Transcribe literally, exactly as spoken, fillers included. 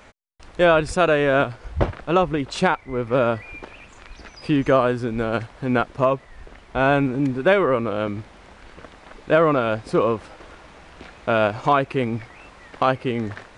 yeah, I just had a uh, a lovely chat with uh, a few guys in uh, in that pub, and, and they were on um they were on a sort of uh, hiking hiking